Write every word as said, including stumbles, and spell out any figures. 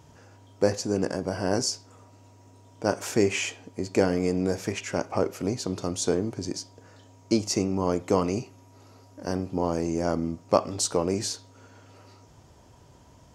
better than it ever has. That fish is going in the fish trap hopefully sometime soon, because it's eating my gonny and my um, button scollies.